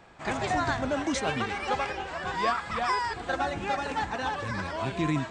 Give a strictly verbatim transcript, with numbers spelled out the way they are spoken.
untuk menembus labirin. Ya, ya, terbalik, terbalik. Ada. Melewati rintangan.